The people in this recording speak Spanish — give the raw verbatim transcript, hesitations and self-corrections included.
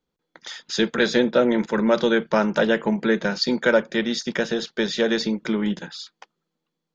Se presentan en formato de pantalla completa, sin características especiales incluidas.